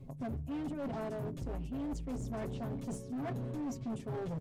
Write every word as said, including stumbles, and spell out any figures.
From Android Auto to a hands-free smart trunk to smart cruise control.